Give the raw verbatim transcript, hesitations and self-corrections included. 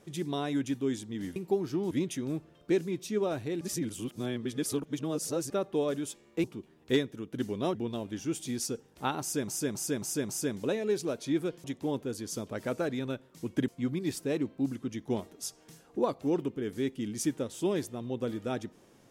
de maio de dois mil e vinte. Em conjunto, vinte e um permitiu a realização de licitatórios entre o Tribunal, Tribunal de Justiça, a Assembleia Legislativa de Contas de Santa Catarina o Tri- e o Ministério Público de Contas. O acordo prevê que licitações na modalidade